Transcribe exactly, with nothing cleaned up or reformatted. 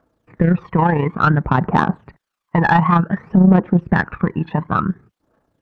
their stories on the podcast, and I have so much respect for each of them.